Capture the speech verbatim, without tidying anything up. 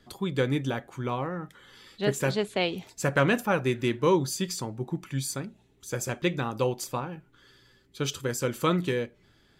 trop y donner de la couleur. J'essaye. Ça, ça permet de faire des débats aussi qui sont beaucoup plus sains. Ça s'applique dans d'autres sphères. Ça, je trouvais ça le fun que